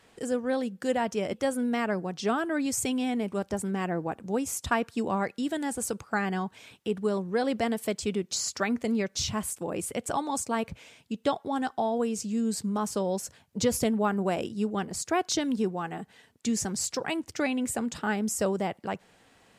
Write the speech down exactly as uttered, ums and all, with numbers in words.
is a really good idea. It doesn't matter what genre you sing in. It doesn't matter what voice type you are. Even as a soprano, it will really benefit you to strengthen your chest voice. It's almost like you don't want to always use muscles just in one way. You want to stretch them. You want to do some strength training sometimes so that like